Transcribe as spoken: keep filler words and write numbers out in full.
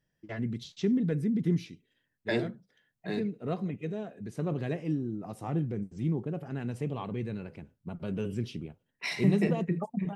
يعني بتشم البنزين بتمشي. حلو. تمام. حلو. لكن رغم كده بسبب غلاء الاسعار البنزين وكده، فانا انا سايب العربيه دي انا راكنها ما بنزلش بيها. الناس بقى بتاخد